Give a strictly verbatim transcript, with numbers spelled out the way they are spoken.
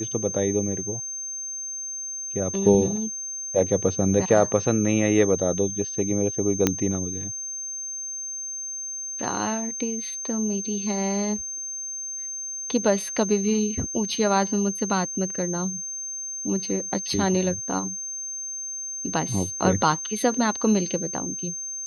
तो बता ही दो मेरे को कि आपको हम्म। क्या क्या पसंद है, क्या प्यार। पसंद नहीं है ये बता दो, जिससे कि मेरे से कोई गलती ना हो जाए। आर्टिस्ट तो मेरी है कि बस कभी भी ऊंची आवाज में मुझसे बात मत करना, मुझे अच्छा ठीक नहीं है। लगता। बस, और ओके। बाकी सब मैं आपको मिलके बताऊंगी।